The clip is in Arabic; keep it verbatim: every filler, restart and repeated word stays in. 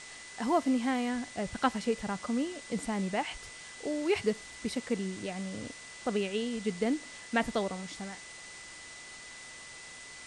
هو في النهاية الثقافة شيء تراكمي إنساني بحت، ويحدث بشكل يعني طبيعي جدا مع تطور المجتمع.